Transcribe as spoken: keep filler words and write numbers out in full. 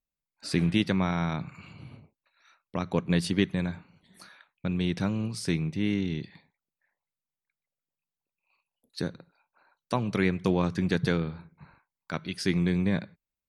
สิ่งที่จะมาปรากฏในชีวิตเนี่ยนะมันมีทั้งสิ่งที่จะต้องเตรียมตัวถึงจะเจอกับอีกสิ่งหนึ่งเนี่ย